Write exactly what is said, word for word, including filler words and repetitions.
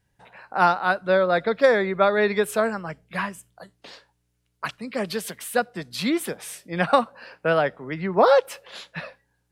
Uh, I, they're like, okay, are you about ready to get started? I'm like, guys, I, I think I just accepted Jesus, you know? They're like, well, you what?